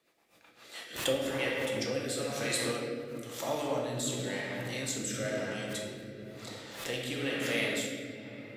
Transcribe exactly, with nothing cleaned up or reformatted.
Don't forget to join us on Facebook, follow on Instagram, and subscribe on YouTube. Thank you in advance